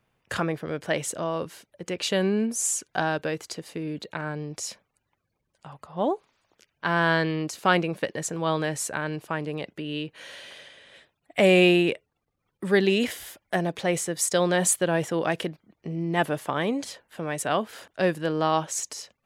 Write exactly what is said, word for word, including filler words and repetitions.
coming from a place of addictions, uh, both to food and alcohol, and finding fitness and wellness and finding it be a relief and a place of stillness that I thought I could never find for myself. Over the last